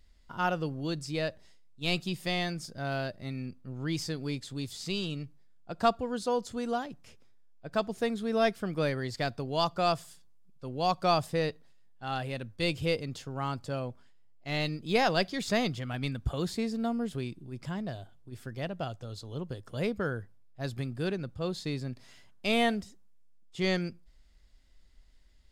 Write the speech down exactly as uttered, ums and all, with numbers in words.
out of the woods yet. Yankee fans, uh, in recent weeks, we've seen a couple results we like. A couple things we like from Gleyber. He's got the walk-off, the walk-off hit. Uh, he had a big hit in Toronto. And, yeah, like you're saying, Jim, I mean, the postseason numbers, we we kind of we forget about those a little bit. Gleyber has been good in the postseason. And, Jim,